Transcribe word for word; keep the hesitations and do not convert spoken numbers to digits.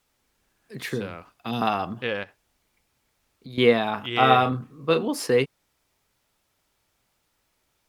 True. So, Um yeah. Yeah, Yeah. um, but we'll see.